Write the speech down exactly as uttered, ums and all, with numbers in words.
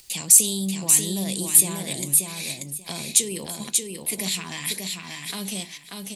调心玩乐一家人，呃，就有就有这个好啦，这个好啦 ，OK OK。